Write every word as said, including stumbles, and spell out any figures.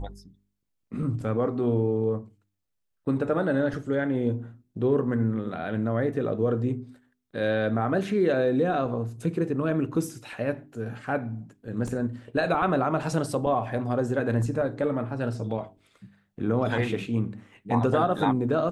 ممثل. فبرضو كنت اتمنى ان انا اشوف له يعني دور من من نوعيه الادوار دي. آه، ما عملش آه، ليها فكره ان هو يعمل قصه حياه حد مثلا. لا ده عمل عمل حسن الصباح، يا نهار ازرق، ده انا نسيت اتكلم عن حسن الصباح اللي هو ده حقيقي. الحشاشين. انت تعرف ان ده